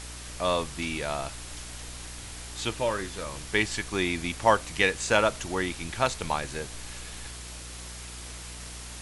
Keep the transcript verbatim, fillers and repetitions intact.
of the uh, Safari Zone. Basically, the part to get it set up to where you can customize it.